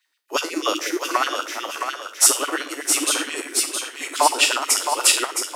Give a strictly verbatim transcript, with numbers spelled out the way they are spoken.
What you love, what I love, celebrity interviews, reviews, college shots, college shots.